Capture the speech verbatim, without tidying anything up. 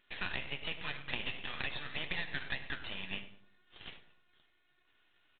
È di tipo impinto, risolvibile per ventotini.